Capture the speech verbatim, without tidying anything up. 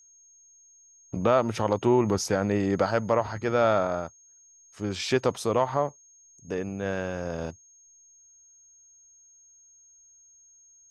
ده مش على طول، بس يعني بحب اروحها كده في الشتاء بصراحة. لان